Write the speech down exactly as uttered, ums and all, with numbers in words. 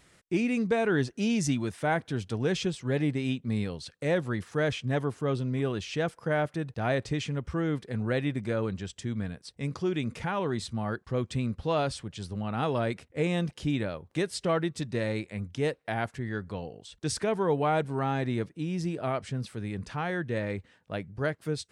Eating better is easy with Factor's delicious, ready-to-eat meals. Every fresh, never-frozen meal is chef-crafted, dietitian-approved, and ready to go in just two minutes, including Calorie Smart, Protein Plus, which is the one I like, and Keto. Get started today and get after your goals. Discover a wide variety of easy options for the entire day, like breakfast,